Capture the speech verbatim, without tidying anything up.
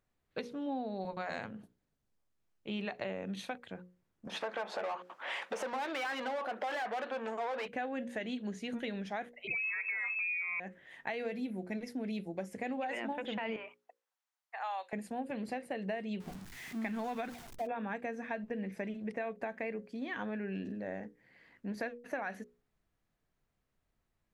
اسمه آه، ايه، لا آه، مش فاكرة. مش فاكرة بصراحة. بس المهم يعني ان هو كان طالع برضو ان هو بيكون فريق موسيقي ومش عارفة ايه. ايوه ريفو، كان اسمه ريفو، بس كانوا بقى ما اسمهم في اتفرجش الم... عليه. اه كان اسمهم في المسلسل ده ريفو. كان هو برضو طلع معاه كذا حد من الفريق بتاعه بتاع كايروكي، عملوا ال- المسلسل على اساس